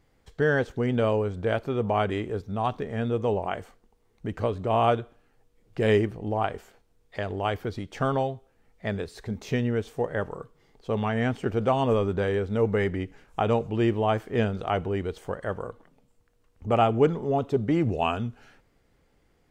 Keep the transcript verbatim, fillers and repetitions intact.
Experience, we know, is death of the body is not the end of the life, because God gave life, and life is eternal and it's continuous forever. So my answer to Donna the other day is no, baby, I don't believe life ends. I believe it's forever. But I wouldn't want to be one